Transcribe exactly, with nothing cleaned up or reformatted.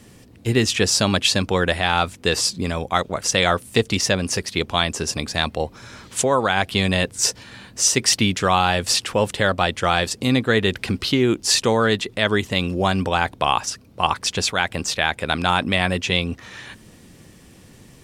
It is just so much simpler to have this, you know, our, say our fifty-seven sixty appliance as an example. Four rack units, sixty drives, twelve terabyte drives, integrated compute, storage, everything, one black box, box, just rack and stack it. I'm not managing